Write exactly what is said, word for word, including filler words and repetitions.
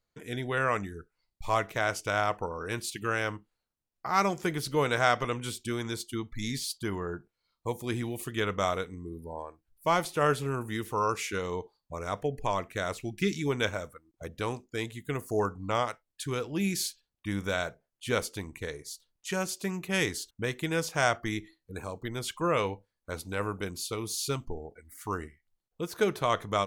anywhere on your podcast app or Instagram. I don't think it's going to happen. I'm just doing this to appease Stuart. Hopefully he will forget about it and move on. Five stars and a review for our show on Apple Podcasts will get you into heaven. I don't think you can afford not to at least do that just in case. Just in case. Making us happy and helping us grow has never been so simple and free. Let's go talk about